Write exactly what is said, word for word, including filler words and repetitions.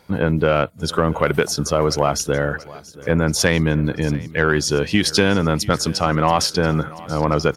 and uh, has grown quite a bit since I was last there. And then same in, in areas of Houston, and then spent some time in Austin uh, when I was at